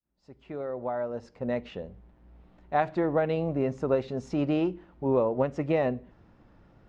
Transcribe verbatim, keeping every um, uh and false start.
Secure wireless connection. After running the installation C D, we will once again